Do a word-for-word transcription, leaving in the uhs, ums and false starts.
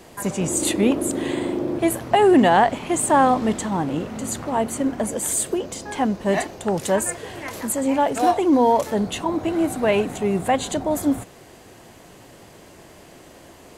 City streets. His owner, Hisal Mitani, describes him as a sweet-tempered tortoise and says he likes nothing more than chomping his way through vegetables and